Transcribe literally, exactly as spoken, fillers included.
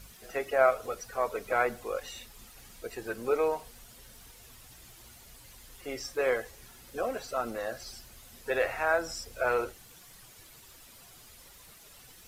and take out what's called a guide bush, which is a little piece there. Notice on this that it has a